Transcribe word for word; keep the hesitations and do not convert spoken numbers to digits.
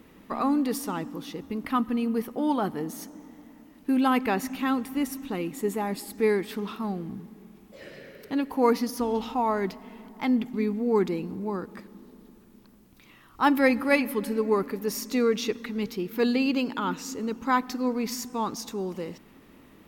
our own discipleship in company with all others who, like us, count this place as our spiritual home. And of course, it's all hard and rewarding work. I'm very grateful to the work of the Stewardship Committee for leading us in the practical response to all this.